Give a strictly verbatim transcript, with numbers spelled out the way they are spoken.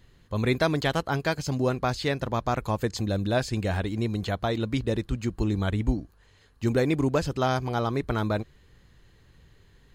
Pemerintah mencatat angka kesembuhan pasien terpapar covid sembilan belas hingga hari ini mencapai lebih dari tujuh puluh lima ribu. Jumlah ini berubah setelah mengalami penambahan